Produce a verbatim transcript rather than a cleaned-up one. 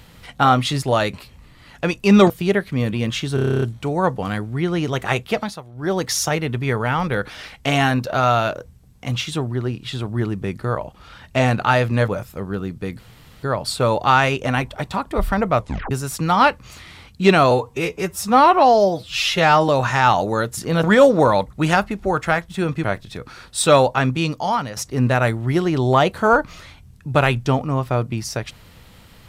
Um, she's like, I mean, in the theater community, and she's adorable, and I really, like, I get myself real excited to be around her, and uh, and she's a really, she's a really big girl, and I have never with a really big girl, so I, and I, I talked to a friend about this, because it's not, you know, it, it's not all shallow Hal, where it's in a real world, we have people we're attracted to and people we're attracted to, so I'm being honest in that I really like her, but I don't know if I would be sexually